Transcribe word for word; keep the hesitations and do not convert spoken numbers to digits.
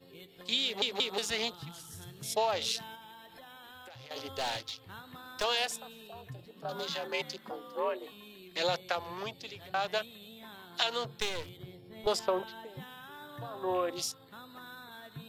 E muitas vezes a gente foge da realidade. Então essa falta de planejamento e controle, ela está muito ligada a não ter noção de tempo, valores,